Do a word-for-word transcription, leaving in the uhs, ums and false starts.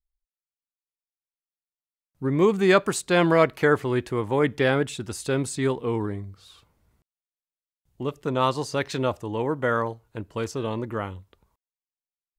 Remove the upper stem rod carefully to avoid damage to the stem seal O-rings. Lift the nozzle section off the lower barrel and place it on the ground.